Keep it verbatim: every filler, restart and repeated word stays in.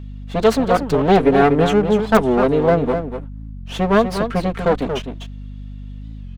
She doesn't want to live in our miserable hovel any longer. She wants a pretty cottage.